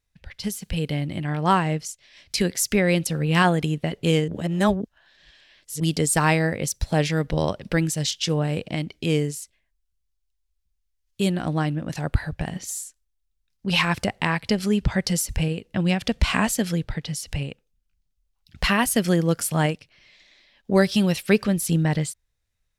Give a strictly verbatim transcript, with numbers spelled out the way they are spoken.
participate in in our lives to experience a reality that is, when the we desire is pleasurable, it brings us joy and is in alignment with our purpose. We have to actively participate and we have to passively participate. Passively looks like working with frequency medicine,